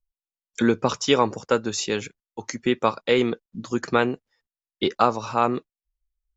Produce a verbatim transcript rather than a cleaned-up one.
Le parti remporta deux sièges, occupés par Heim Druckmann et Avraham